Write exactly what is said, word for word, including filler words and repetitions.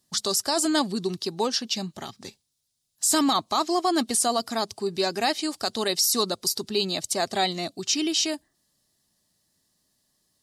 что сказано выдумки больше, чем правды. Сама Павлова написала краткую биографию, в которой все до поступления в театральное училище